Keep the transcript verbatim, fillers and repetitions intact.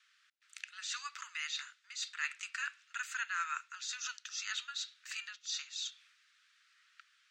La seva promesa més pràctica refrenava els seus entusiasmes financers.